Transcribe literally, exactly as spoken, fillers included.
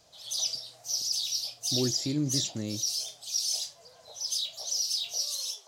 мультфильм дисней